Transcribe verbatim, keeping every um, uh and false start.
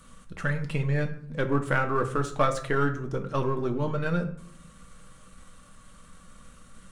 The train came in. Edward found her a first-class carriage with an elderly woman in it.